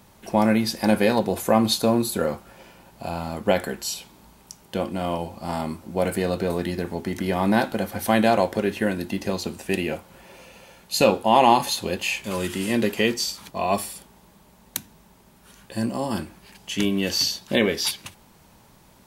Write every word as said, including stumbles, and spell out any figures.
quantities and available from Stones Throw uh, Records. Don't know um, what availability there will be beyond that, but if I find out, I'll put it here in the details of the video. So, on-off switch, L E D indicates off and on. Genius. Anyways,